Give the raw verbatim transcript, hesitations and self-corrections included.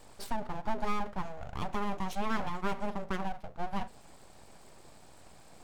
comme Google, comme Internet en général, mais on va dire, on parle de Google.